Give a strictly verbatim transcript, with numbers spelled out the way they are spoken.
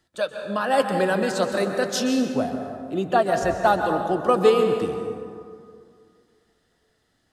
Cioè, Malet me l'ha messo a trentacinque, in Italia a settanta lo compro a venti.